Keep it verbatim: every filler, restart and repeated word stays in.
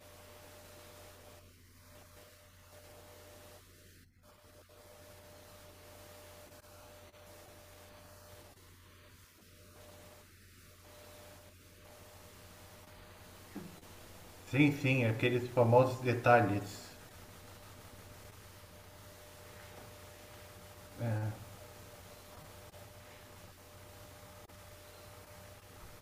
Sim, sim, aqueles famosos detalhes. É.